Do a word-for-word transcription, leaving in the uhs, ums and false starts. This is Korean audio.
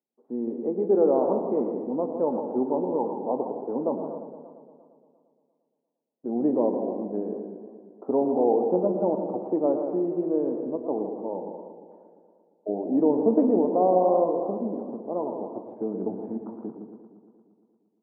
애기들이랑 함께 문화체험 막 교육하는 거라고 나도 같이 배운단 말이야. 근데 우리가 뭐 이제 그런 거 현장 체험 같이 갈 시기는 지났다 보니까 뭐 이런 선생님을 따 선생님 옆에 따라가서 같이 배우는 게 너무 재밌거든.